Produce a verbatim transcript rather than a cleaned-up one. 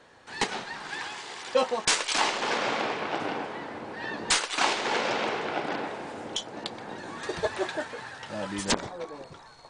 Nah, di